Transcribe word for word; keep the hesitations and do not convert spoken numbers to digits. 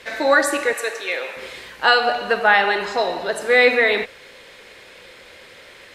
Four secrets with you of the violin hold. What's very, very important.